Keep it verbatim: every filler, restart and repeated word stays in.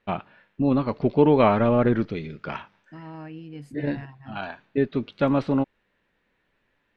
あ、もうなんか心が洗われるというか、ああ、いいですで、ね。はい。で、時たまその